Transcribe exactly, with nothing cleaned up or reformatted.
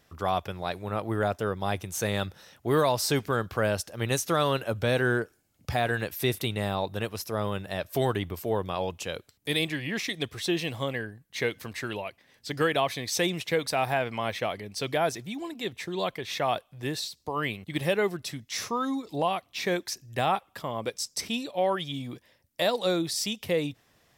dropping. Like when we were out there with Mike and Sam, we were all super impressed. I mean, it's throwing a better pattern at fifty now than it was throwing at forty before my old choke. And Andrew, you're shooting the Precision Hunter choke from TrueLock. It's a great option. Same chokes I have in my shotgun. So guys, if you want to give TrueLock a shot this spring, you can head over to true lock chokes dot com. That's T R U L O C K